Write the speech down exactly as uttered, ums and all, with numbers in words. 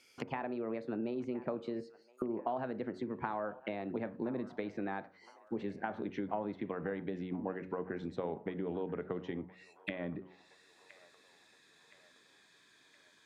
Academy, where we have some amazing coaches who all have a different superpower, and we have limited space in that, which is absolutely true. All of these people are very busy mortgage brokers, and so they do a little bit of coaching. And